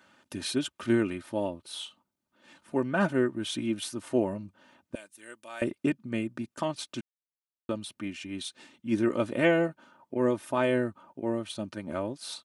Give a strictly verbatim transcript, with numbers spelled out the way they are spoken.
This is clearly false. For matter receives the form that thereby it may be constituted some species, either of air, or of fire, or of something else,